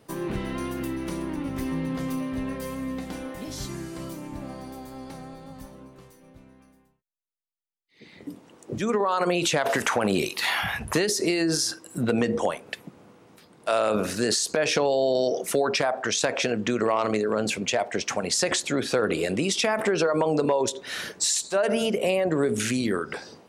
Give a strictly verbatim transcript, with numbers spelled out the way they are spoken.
Deuteronomy chapter twenty-eight. This is the midpoint of this special four-chapter section of Deuteronomy that runs from chapters twenty-six through thirty. And these chapters are among the most studied and revered